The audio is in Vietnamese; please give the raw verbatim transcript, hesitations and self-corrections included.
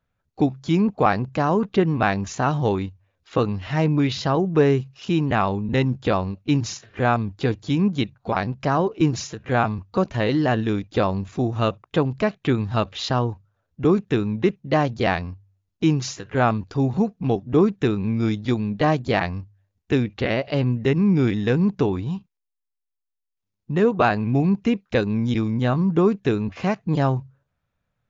Cuộc chiến quảng cáo trên mạng xã hội, phần hai mươi sáu B. Khi nào nên chọn Instagram cho chiến dịch quảng cáo? Instagram có thể là lựa chọn phù hợp trong các trường hợp sau. Đối tượng đích đa dạng. Instagram thu hút một đối tượng người dùng đa dạng, từ trẻ em đến người lớn tuổi. Nếu bạn muốn tiếp cận nhiều nhóm đối tượng khác nhau,